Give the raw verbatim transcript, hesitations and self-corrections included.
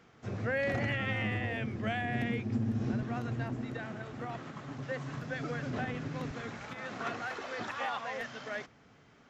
Trim brakes and a rather nasty downhill drop. This is the bit where it's painful, so excuse my language. Gently hit the brake.